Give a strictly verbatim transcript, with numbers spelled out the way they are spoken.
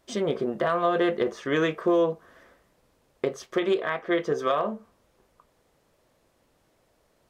You can download it. It's really cool. It's pretty accurate as well.